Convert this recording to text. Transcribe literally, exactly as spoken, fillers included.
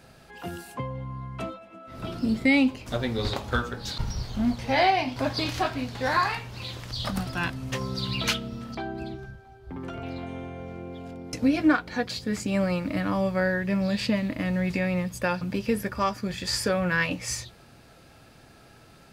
What do you think? I think those are perfect. Okay, let these puppies dry. How about that? We have not touched the ceiling in all of our demolition and redoing and stuff because the cloth was just so nice.